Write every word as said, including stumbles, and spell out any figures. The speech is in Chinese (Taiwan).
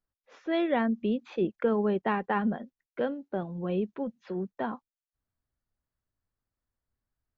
虽然比起各位大大们根本微不足道，